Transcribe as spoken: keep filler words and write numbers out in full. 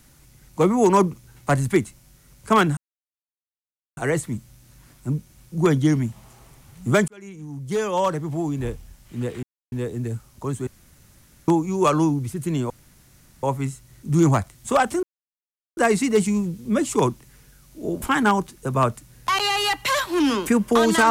because we will not participate. Come and arrest me and go and jail me. Eventually, you jail all the people in the in the in the in the constituency. So you alone will be sitting in your office doing what? So I think that you see that you make sure find out about people's